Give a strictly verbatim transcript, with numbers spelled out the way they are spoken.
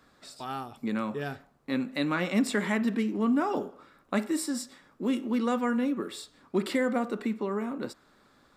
Wow. You know? Yeah. And and my answer had to be, well, no. Like this is, we, we love our neighbors. We care about the people around us.